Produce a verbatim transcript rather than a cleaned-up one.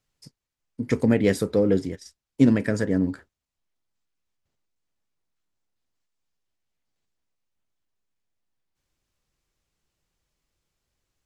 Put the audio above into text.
Yo comería esto todos los días y no me cansaría nunca.